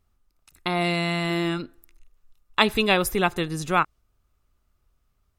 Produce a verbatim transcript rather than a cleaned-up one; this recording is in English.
Um, I think I was still after this drug.